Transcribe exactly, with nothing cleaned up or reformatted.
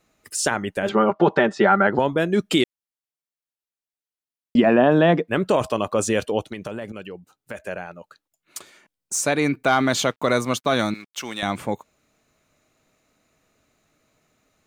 számításban, a potenciál megvan bennük, két jelenleg nem tartanak azért ott, mint a legnagyobb veteránok. Szerintem, és akkor ez most nagyon csúnyán fog